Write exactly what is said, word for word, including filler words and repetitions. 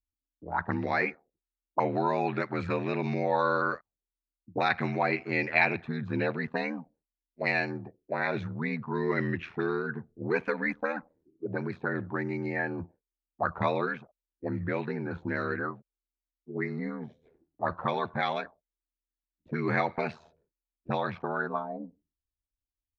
black and white, a world that was a little more black and white in attitudes and everything. And as we grew and matured with Aretha, then we started bringing in our colors and building this narrative. We used our color palette to help us tell our storyline.